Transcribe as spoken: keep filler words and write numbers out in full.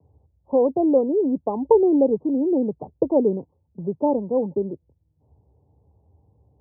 హోటల్లోని ఈ పంపు నీళ్ల రుచిని నేను తట్టుకోలేను. వికారంగా ఉంటుంది.